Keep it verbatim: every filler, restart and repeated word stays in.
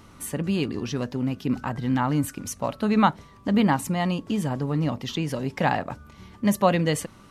Srbije ili uživate u nekim adrenalinskim sportovima, da bi nasmejani i zadovoljni otišli iz ovih krajeva. Ne sporim da je